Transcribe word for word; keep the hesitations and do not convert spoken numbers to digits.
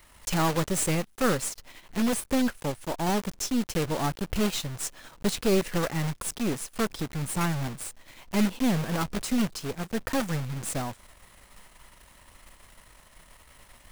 tell what to say at first, and was thankful for all the tea-table occupations, which gave her an excuse for keeping silence, and him an opportunity of recovering himself.